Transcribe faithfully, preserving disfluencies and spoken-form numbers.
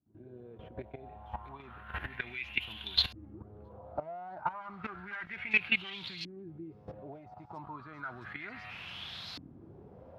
the sugarcane with, with the waste decomposer. Uh, I am done. We are definitely going to use this waste decomposer in our fields.